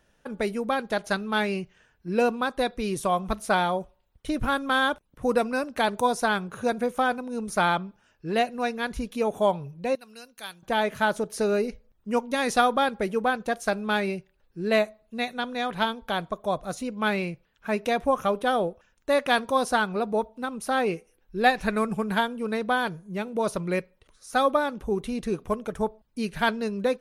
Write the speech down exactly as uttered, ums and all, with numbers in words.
ไปอยู่บ้านจัดสรรใหม่เริ่มมาแต่ปีสองพันยี่สิบที่ผ่านมาผู้ดำเนินการก่อสร้างเขื่อนไฟฟ้าน้ำงืมสามและหน่วยงานที่เกี่ยวข้องได้ดำเนินการจ่ายค่าชดเชยยกย้ายชาวบ้านไปอยู่บ้านจัดสรรใหม่และแนะนำแนวทางการประกอบอาชีพใหม่ให้แก่พวกเขาเจ้าแต่การก่อสร้างระบบน้ำใช้และถนนหนทางอยู่ในบ้านยังบ่สำเร็จชาวบ้านผู้ที่ถูกผลกระทบอีกท่านหนึ่งได้